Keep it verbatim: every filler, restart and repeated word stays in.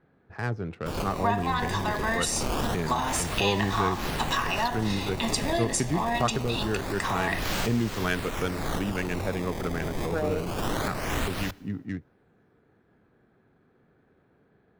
has interest not only in music, but in folk music, string music. Really so could you talk about your, your time in Newfoundland, but then leaving and heading over to Manitoba? Right. And, uh, you, you, you